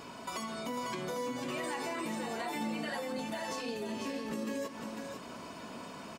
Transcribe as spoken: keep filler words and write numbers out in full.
Bien, la gente, la gente linda de Bunicachi.